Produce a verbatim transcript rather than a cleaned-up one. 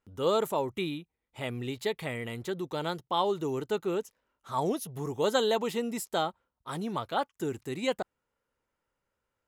दर फावटी हॅम्लीच्या खेळण्यांच्या दुकानांत पावल दवरतकच हांवूंच भुरगो जाल्ल्याभशेन दिसता आनी म्हाका तरतरी येता.